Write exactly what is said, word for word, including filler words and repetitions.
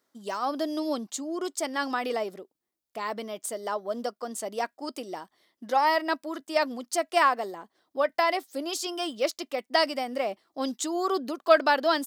ಯಾವ್ದನ್ನೂ ಒಂಚೂರೂ ಚೆನ್ನಾಗ್ ಮಾಡಿಲ್ಲ ಇವ್ರು. ಕ್ಯಾಬಿನೆಟ್ಸೆಲ್ಲ ಒಂದಕ್ಕೊಂದ್ ಸರ್ಯಾಗ್ ಕೂತಿಲ್ಲ, ಡ್ರಾಯರ್‌ನ ಪೂರ್ತಿಯಾಗ್ ಮುಚ್ಚಕ್ಕೇ ಆಗಲ್ಲ. ಒಟ್ಟಾರೆ ಫಿನಿಷಿಂಗೇ ಎಷ್ಟ್ ಕೆಟ್ದಾಗಿದೆ ಅಂದ್ರೆ ಒಂಚೂರೂ ದುಡ್ಡ್ ಕೊಡ್ಬಾರ್ದು ಅನ್ಸತ್ತೆ.